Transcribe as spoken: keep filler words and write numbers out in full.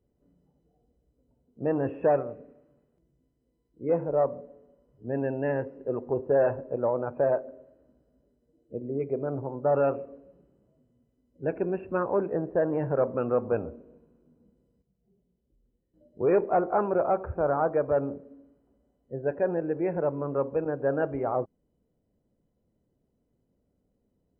من الشر، يهرب من الناس القساة العنفاء اللي يجي منهم ضرر. لكن مش معقول إنسان يهرب من ربنا. ويبقى الأمر أكثر عجبا إذا كان اللي بيهرب من ربنا ده نبي عظيم.